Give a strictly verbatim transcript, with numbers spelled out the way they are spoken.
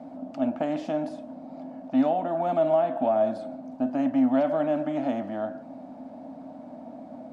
and patience. The older women likewise, that they be reverent in behavior,